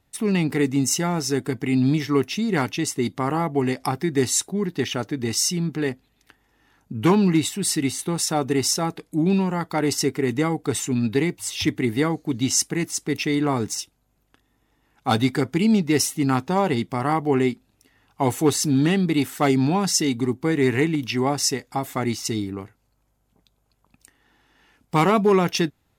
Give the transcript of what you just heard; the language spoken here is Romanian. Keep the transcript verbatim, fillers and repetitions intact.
Textul ne încredințează că prin mijlocirea acestei parabole atât de scurte și atât de simple, Domnul Iisus Hristos s-a adresat unora care se credeau că sunt drepți și priveau cu dispreț pe ceilalți, adică primii destinatari ai parabolei au fost membrii faimoasei grupări religioase a fariseilor. Parabola